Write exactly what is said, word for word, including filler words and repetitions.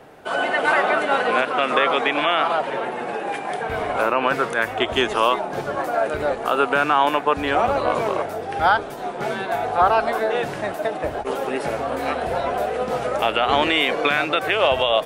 National day को दिन में हेरौँ है त त्यहाँ के के छ। आज बिहान आउनु पर्ने हो। आज आउने प्लान त थियो, अब